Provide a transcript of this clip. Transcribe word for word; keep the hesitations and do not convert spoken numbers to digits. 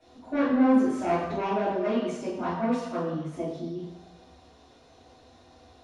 The court knows itself. Do I let a lady stick my horse for me? Said he.